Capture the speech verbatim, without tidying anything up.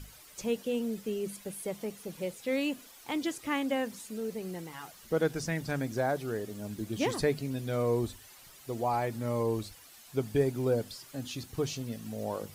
taking the specifics of history and just kind of smoothing them out. But at the same time exaggerating them, because yeah. she's taking the nose, the wide nose, the big lips, and she's pushing it more.